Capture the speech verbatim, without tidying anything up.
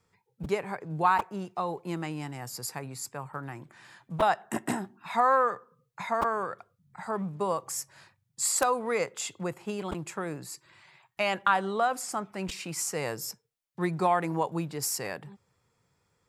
Get her, Y E O M A N S is how you spell her name. But her, her, her books, so rich with healing truths. And I love something she says regarding what we just said.